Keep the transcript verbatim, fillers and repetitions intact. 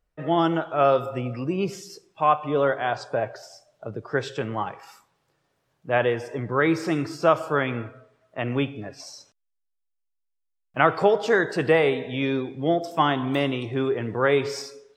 one of the least popular aspects of the Christian life. That is, embracing suffering and weakness. In our culture today, you won't find many who embrace